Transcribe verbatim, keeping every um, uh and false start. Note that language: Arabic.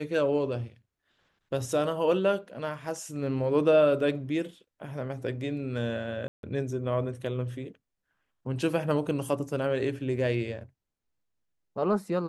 كده كده واضح يعني. بس انا هقول لك، انا حاسس ان الموضوع ده ده كبير، احنا محتاجين آه، ننزل نقعد نتكلم فيه ونشوف احنا ممكن نخطط ونعمل ايه في اللي جاي يعني. خلاص يلا.